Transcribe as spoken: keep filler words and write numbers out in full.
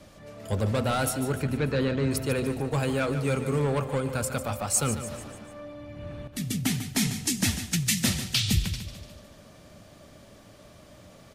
qodobadaas iyo warka dibadda ayaa la istiilay kugu haya u diyaar garooba warka intaas ka faahfaahsan